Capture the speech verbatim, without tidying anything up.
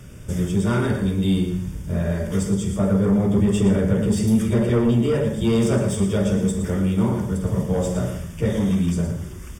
diocesana, quindi eh, questo ci fa davvero molto piacere, perché significa che è un'idea di chiesa che soggiace a questo cammino, a questa proposta, che è condivisa.